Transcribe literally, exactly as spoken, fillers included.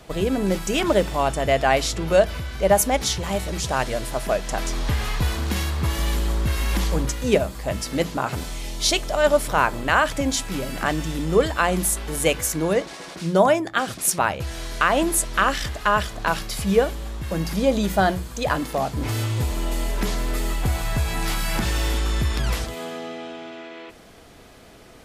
Bremen mit dem Reporter der Deichstube, der das Match live im Stadion verfolgt hat. Und ihr könnt mitmachen. Schickt eure Fragen nach den Spielen an die null eins sechs null neun acht zwei eins acht acht acht vier und wir liefern die Antworten.